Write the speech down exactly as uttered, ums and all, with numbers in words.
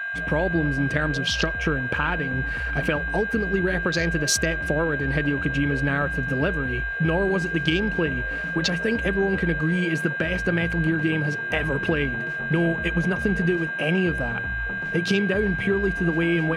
Problems in terms of structure and padding, I felt ultimately represented a step forward in Hideo Kojima's narrative delivery, nor was it the gameplay, which I think everyone can agree is the best a Metal Gear game has ever played. No, it was nothing to do with any of that. It came down purely to the way in which